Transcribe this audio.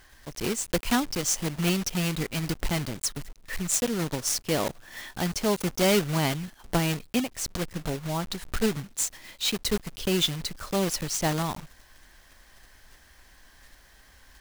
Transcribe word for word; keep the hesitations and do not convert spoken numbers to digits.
The Countess had maintained her independence with considerable skill, until the day when, by an inexplicable want of prudence, she took occasion to close her salon.